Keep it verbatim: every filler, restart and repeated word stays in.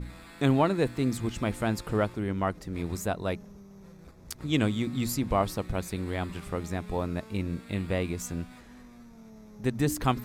And one of the things which my friends correctly remarked to me was that, like, you know, you, you see Barca pressing Real Madrid, for example, in the, in in Vegas, and the discomfort